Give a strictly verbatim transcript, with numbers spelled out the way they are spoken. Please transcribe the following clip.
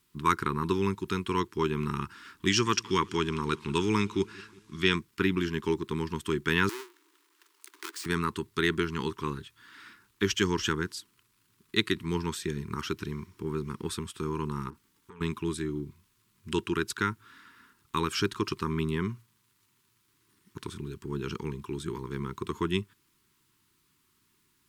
dvakrát na dovolenku tento rok, pôjdem na lyžovačku a pôjdem na letnú dovolenku. Viem približne, koľko to možno stojí peňazí, tak si viem na to priebežne odkladať. Ešte horšia vec je, keď možno si aj našetrím, povedzme, osemsto eur na inklúziu do Turecka, ale všetko, čo tam miniem, a to si ľudia povedia, že all inclusive, ale vieme, ako to chodí,